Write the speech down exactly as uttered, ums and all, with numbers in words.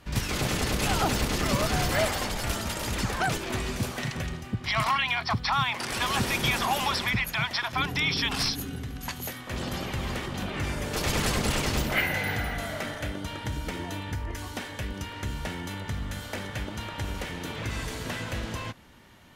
You're running out of time. The lifting gear's almost made it down to the foundations.